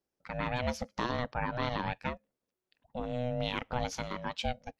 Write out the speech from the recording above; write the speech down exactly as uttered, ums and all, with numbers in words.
que me habían aceptado en el programa de la beca un miércoles en la noche,